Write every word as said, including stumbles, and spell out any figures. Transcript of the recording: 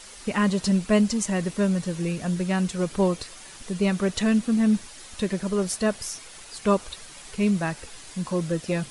The adjutant bent his head affirmatively and began to report that the Emperor turned from him, took a couple of steps, stopped, came back, and called Berthier.